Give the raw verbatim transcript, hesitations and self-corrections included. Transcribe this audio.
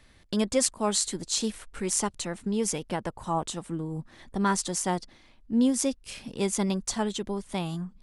In a discourse to the chief preceptor of music at the court of Lu, the master said, "Music is an intelligible thing.